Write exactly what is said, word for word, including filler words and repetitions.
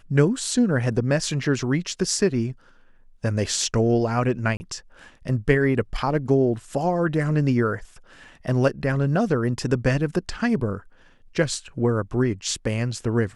No sooner had the messengers reached the city than they stole out at night and buried a pot of gold far down in the earth, and let down another into the bed of the Tiber, just where a bridge spans the river.